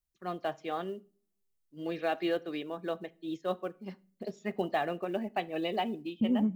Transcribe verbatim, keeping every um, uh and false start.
confrontación. Muy rápido tuvimos los mestizos porque se juntaron con los españoles, las indígenas.